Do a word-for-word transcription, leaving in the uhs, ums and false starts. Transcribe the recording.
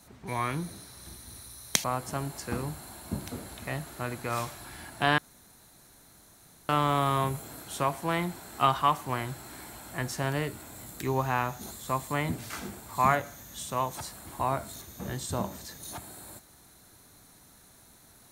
one, bottom two. Okay, let it go. And um, soft lane, uh, half lane, and send it. You will have soft lane, hard, soft, hard, and soft.